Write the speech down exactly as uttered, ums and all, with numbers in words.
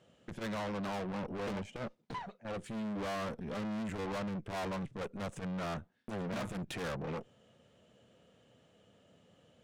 everything all in all went well. Finished up. Had a few uh, unusual running problems, but nothing, uh, nothing terrible.